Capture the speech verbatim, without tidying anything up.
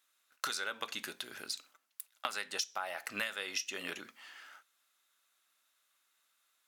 közelebb a kikötőhöz. Az egyes pályák neve is gyönyörű.